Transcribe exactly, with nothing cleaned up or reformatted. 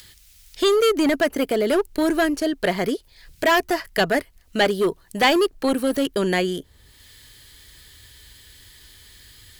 హిందీ దినపత్రికలలో పూర్వాంచల్ ప్రహరీ, ప్రాతః ఖబర్ మరియు దైనిక్ పూర్వోదయ్ ఉన్నాయి.